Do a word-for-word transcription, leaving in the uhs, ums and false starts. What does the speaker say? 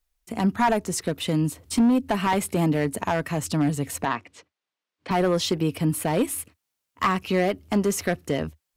and product descriptions to meet the high standards our customers expect. Titles should be concise, accurate, and descriptive,